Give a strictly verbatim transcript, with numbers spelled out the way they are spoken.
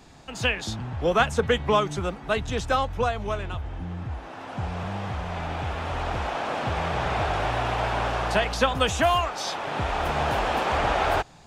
Well, that's a big blow to them. They just aren't playing well enough. Takes on the shot.